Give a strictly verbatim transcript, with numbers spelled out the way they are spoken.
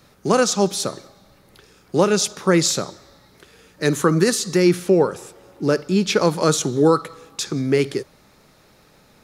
Let us hope so. Let us pray so. And from this day forth, let each of us work to make it.